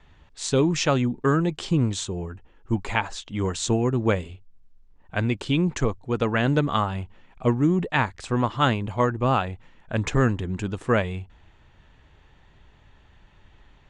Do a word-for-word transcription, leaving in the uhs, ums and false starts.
So shall you earn a king's sword, who cast your sword away. And the king took with a random eye a rude axe from a hind hard by, and turned him to the fray.